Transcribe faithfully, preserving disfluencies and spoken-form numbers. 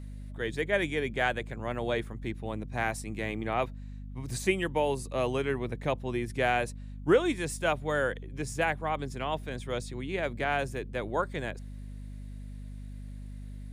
Graves. They got to get a guy that can run away from people in the passing game. You know, I've the Senior Bowl's uh, littered with a couple of these guys. Really just stuff where this Zach Robinson offense, Rusty, where you have guys that, that work in that